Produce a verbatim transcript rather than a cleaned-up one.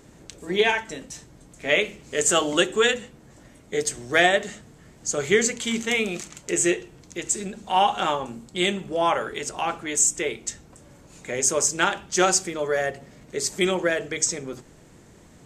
reactant. Okay, it's a liquid, it's red. So here's a key thing: is it it's in um, in water, it's aqueous state. Okay, so it's not just phenol red; it's phenol red mixed in with